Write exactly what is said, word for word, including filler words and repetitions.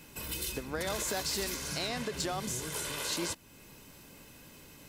The rail section and the jumps, she's